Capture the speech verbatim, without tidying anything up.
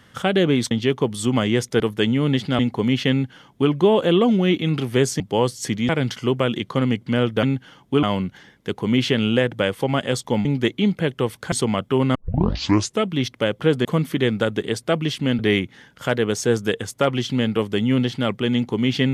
Radebe and Jacob Zuma yesterday of the new National Commission will go a long way in reversing post-C D current global economic meltdown. Will down. The commission, led by former Eskom, the impact of Cassius Matona, established by President, confident that the establishment day, Radebe says the establishment of the new National Planning Commission